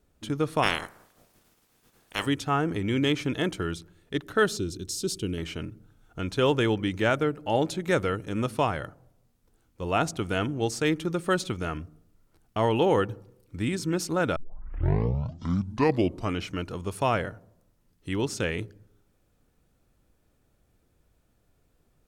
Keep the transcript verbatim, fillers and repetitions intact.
to the fire. Every time a new nation enters, it curses its sister nation, until they will be gathered all together in the fire. The last of them will say to the first of them, Our Lord, these misled us. A double punishment of the fire. He will say,